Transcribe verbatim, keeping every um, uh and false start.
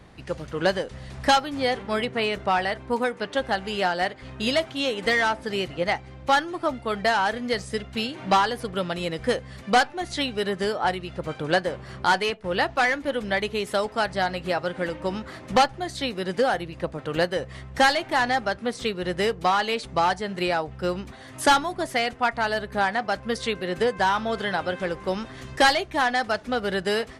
வைக்கப்பட்டுள்ளது. கவிஞர், மொழிபெயர்ப்பாளர், புகழ்பெற்ற கல்வியாளர், இலக்கிய இதழாசிரியர் என பன்முகம் கொண்ட அறிஞர் சிற்பி பாலசுப்ரமணியனுக்கு பத்மஸ்ரீ விருது அறிவிக்கப்பட்டுள்ளது. அதேபோல பழம்பெரும் நடிகை சௌகார் ஜானகி அவர்களுக்கும் பத்மஸ்ரீ விருது அறிவிக்கப்பட்டுள்ளது. கலைக்கான பத்மஸ்ரீ விருது பாலேஷ் பாஜந்திரியாவுக்கும், சமூக செயற்பாட்டாளருக்கான பத்மஸ்ரீ விருது தாமோதரன் அவர்களுக்கும், கலைக்கான பத்ம விருது